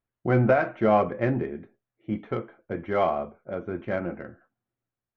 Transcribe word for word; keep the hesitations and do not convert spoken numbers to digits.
When that job ended, he took a job as a janitor.